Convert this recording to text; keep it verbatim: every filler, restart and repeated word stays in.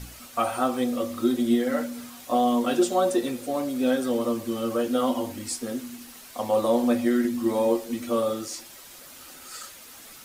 are having a good year. Um, I just wanted to inform you guys on what I'm doing right now. I'm beasting. I'm allowing my hair to grow out because